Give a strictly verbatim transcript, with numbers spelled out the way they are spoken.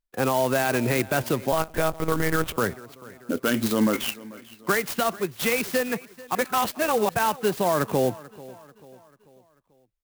and all that. And, hey, best of luck uh, for the remainder of spring. Yeah, thank you so much. Great stuff with Jason. I'm going to about this article.